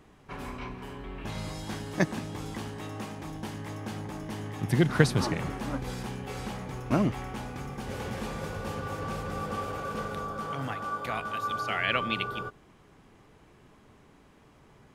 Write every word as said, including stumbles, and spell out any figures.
It's a good Christmas game. Oh. Oh my goodness, I'm sorry. I don't mean to keep